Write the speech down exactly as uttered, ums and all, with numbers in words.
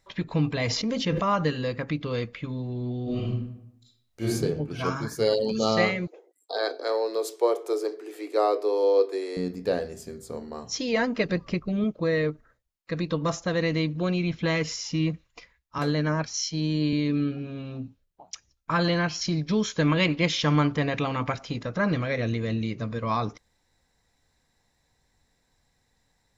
più complessi. Invece padel, capito, è più Più un po' semplice, più se grande, è più una, semplice. è, è uno sport semplificato di, di tennis, insomma. Sì, anche perché comunque, capito, basta avere dei buoni riflessi, allenarsi, mh, allenarsi il giusto e magari riesci a mantenerla una partita, tranne magari a livelli davvero alti.